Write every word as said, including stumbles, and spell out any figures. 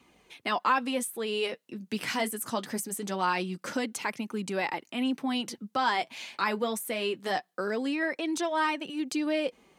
Now, obviously, because it's called Christmas in July, you could technically do it at any point, but I will say the earlier in July that you do it,